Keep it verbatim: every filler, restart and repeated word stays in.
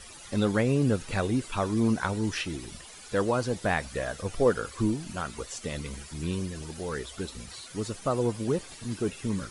In the reign of Caliph Harun al-Rashid, there was at Baghdad a porter who, notwithstanding his mean and laborious business, was a fellow of wit and good humor.